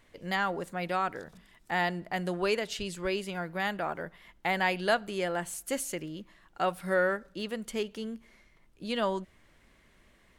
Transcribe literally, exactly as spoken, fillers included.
now with my daughter and, and the way that she's raising our granddaughter. And I love the elasticity of her even taking, you know,